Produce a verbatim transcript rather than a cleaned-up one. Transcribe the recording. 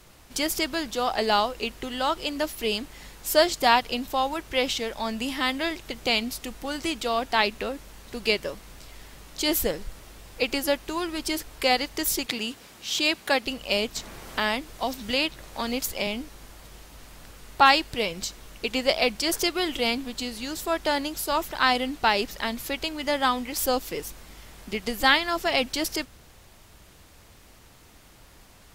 adjustable jaw allow it to lock in the frame such that in forward pressure on the handle tends to pull the jaw tighter together. Chisel. It is a tool which is characteristically shaped cutting edge and of blade on its end. Pipe wrench. It is an adjustable wrench which is used for turning soft iron pipes and fitting with a rounded surface. The design of an adjustable